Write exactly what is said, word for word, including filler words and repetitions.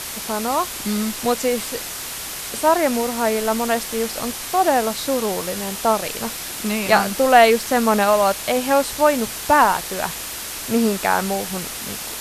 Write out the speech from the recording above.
sanoa. Mm. Mutta siis sarjamurhaajilla monesti just on todella surullinen tarina. Niin ja on. Tulee just semmoinen olo, että ei he olisi voinut päätyä mihinkään muuhun